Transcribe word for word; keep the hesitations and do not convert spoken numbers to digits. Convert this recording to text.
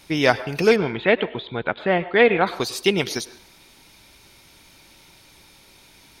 viia ning lõimumise edukust mõõdab see, kui eri rahvusest inimesest